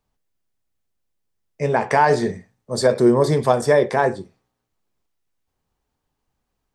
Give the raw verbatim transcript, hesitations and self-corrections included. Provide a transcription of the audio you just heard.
En la calle, o sea, tuvimos infancia de calle.